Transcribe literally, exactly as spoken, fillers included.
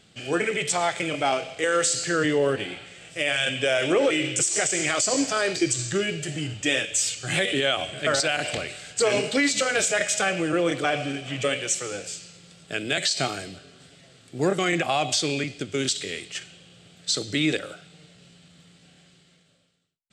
We're going to be talking about air superiority and uh, really discussing how sometimes it's good to be dense, right? Yeah, exactly. Right. So and please join us next time. We're really glad that you joined us for this. And next time, we're going to obsolete the boost gauge. So be there.